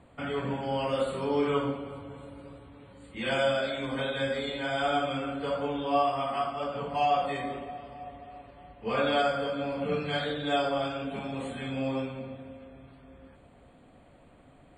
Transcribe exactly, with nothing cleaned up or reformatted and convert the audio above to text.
ورسوله يا أيها الذين آمنوا اتقوا الله حق تقاته ولا تموتن إلا وأنتم مسلمون